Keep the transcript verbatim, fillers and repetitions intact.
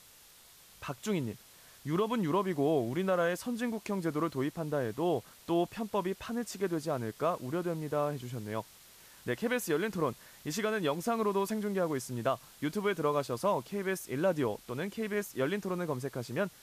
박중희님, 유럽은 유럽이고 우리나라의 선진국형 제도를 도입한다 해도 또 편법이 판을 치게 되지 않을까 우려됩니다 해주셨네요. 네, 케이비에스 열린 토론, 이 시간은 영상으로도 생중계하고 있습니다. 유튜브에 들어가셔서 케이비에스 일 라디오 또는 케이비에스 열린 토론을 검색하시면